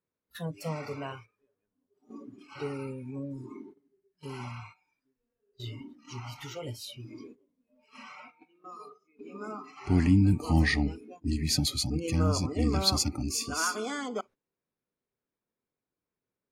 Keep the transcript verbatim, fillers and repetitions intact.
printemps de ma, de mon, et je, je dis toujours la suite. Pauline Grandjean, mille huit cent soixante-quinze à mille neuf cent cinquante-six.